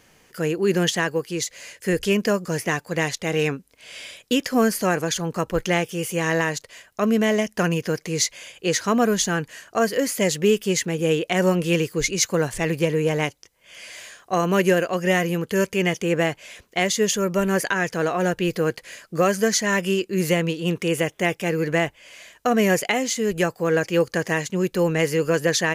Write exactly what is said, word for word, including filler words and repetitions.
Újdonságok is, főként a gazdálkodás terén. Itthon Szarvason kapott lelkészi állást, ami mellett tanított is, és hamarosan az összes Békés megyei evangélikus iskola felügyelője lett. A magyar agrárium történetébe elsősorban az általa alapított Gazdasági Üzemi Intézettel került be, amely az első gyakorlati oktatást nyújtó mezőgazdasági